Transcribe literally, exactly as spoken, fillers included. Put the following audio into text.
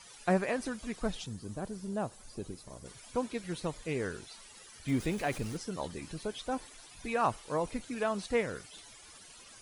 I have answered three questions, and that is enough, said his father. Don't give yourself airs. Do you think I can listen all day to such stuff? Be off, or I'll kick you downstairs.